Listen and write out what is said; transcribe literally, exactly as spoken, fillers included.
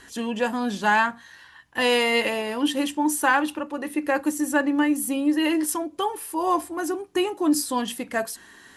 de arranjar é, é, uns responsáveis para poder ficar com esses animaizinhos. E eles são tão fofos, mas eu não tenho condições de ficar com